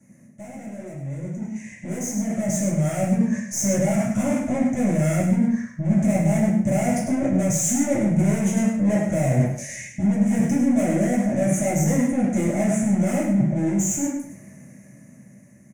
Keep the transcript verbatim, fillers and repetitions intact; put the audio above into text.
Esse vocacionado será acompanhado no trabalho prático na sua igreja local. E o objetivo maior é fazer com que, ao final do curso,